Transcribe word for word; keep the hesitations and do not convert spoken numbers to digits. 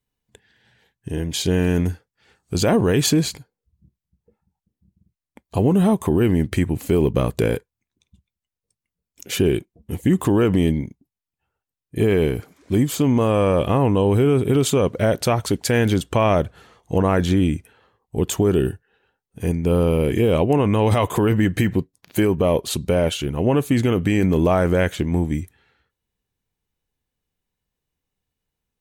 You know what I'm saying? Is that racist? I wonder how Caribbean people feel about that. Shit. If you Caribbean, yeah, leave some, uh, I don't know, hit us, hit us up at Toxic Tangents Pod on I G or Twitter. And, uh, yeah, I want to know how Caribbean people feel about Sebastian. I wonder if he's going to be in the live action movie.